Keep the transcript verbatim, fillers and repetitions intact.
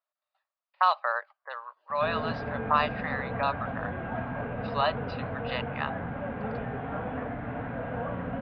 Calvert, the Royalist Repatriary governor, fled to Virginia.